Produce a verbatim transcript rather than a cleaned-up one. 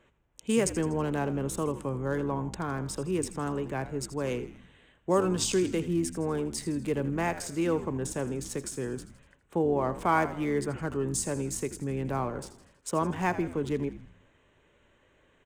He has been wanted out of Minnesota for a very long time, so he has finally got his way. Word on the street that he's going to get a max deal from the seventy-sixers for five years, one hundred seventy-six million dollars. So I'm happy for Jimmy